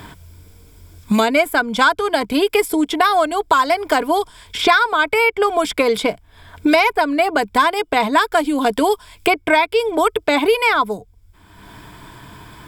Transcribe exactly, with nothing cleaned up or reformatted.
મને સમજાતું નથી કે સૂચનાઓનું પાલન કરવું શા માટે એટલું મુશ્કેલ છે. મેં તમને બધાને પહેલાં કહ્યું હતું કે ટ્રેકિંગ બૂટ પહેરીને આવો.